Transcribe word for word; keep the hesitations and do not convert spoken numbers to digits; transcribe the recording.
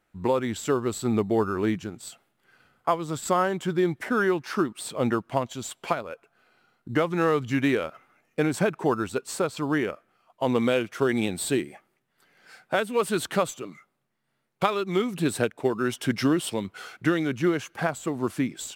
bloody service in the border legions. I was assigned to the imperial troops under Pontius Pilate, governor of Judea, in his headquarters at Caesarea on the Mediterranean Sea. As was his custom, Pilate moved his headquarters to Jerusalem during the Jewish Passover feast.